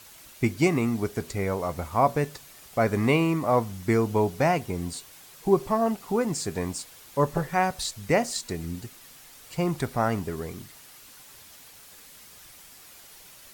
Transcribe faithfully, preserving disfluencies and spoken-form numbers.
beginning with the tale of a hobbit by the name of Bilbo Baggins, who upon coincidence, or perhaps destined, came to find the ring.